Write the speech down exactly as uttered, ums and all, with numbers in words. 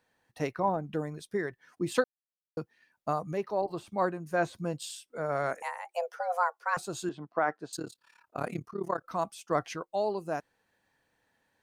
take on during this period. We certainly uh, make all the smart investments, uh, improve our processes and practices, uh, improve our comp structure, all of that.